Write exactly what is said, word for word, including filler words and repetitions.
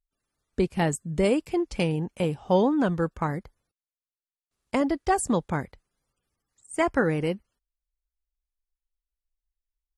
because they contain a whole number part and a decimal part, separated